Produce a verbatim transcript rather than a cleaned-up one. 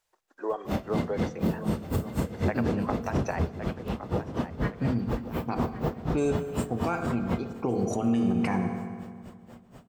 ร่วมร่วมด้วยกับสิ่งนั้นและก็มีความตั้งใจและก็มีความตั้งใจอืมครับคือผมก็เห็นอีกกลุ่มคนหนึ่งเหมือนกัน